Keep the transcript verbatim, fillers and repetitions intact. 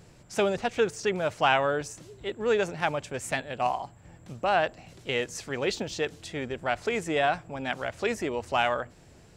So when the tetrastigma flowers, it really doesn't have much of a scent at all. But its relationship to the Rafflesia, when that Rafflesia will flower,